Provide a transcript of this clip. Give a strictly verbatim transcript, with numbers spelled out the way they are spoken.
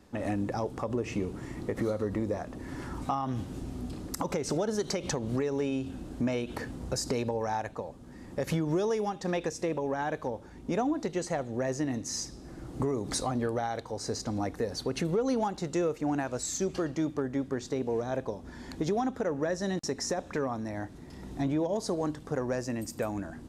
and out-publish you if you ever do that. Um, okay, so what does it take to really make a stable radical? If you really want to make a stable radical, you don't want to just have resonance groups on your radical system like this. What you really want to do if you want to have a super duper duper stable radical is you want to put a resonance acceptor on there, and you also want to put a resonance donor.